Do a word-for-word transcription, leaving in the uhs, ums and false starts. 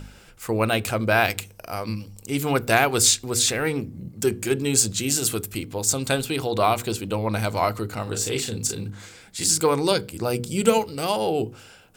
for when I come back. Um, even with that, with, with sharing the good news of Jesus with people, sometimes we hold off because we don't want to have awkward conversations. And Jesus going, look, like, you don't know